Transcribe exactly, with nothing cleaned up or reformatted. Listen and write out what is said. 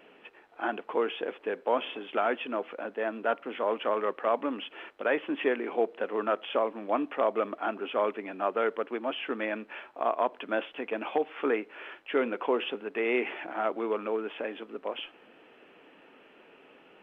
And of course, if the bus is large enough, uh, then that resolves all our problems. But I sincerely hope that we're not solving one problem and resolving another, but we must remain uh, optimistic, and hopefully during the course of the day uh, we will know the size of the bus.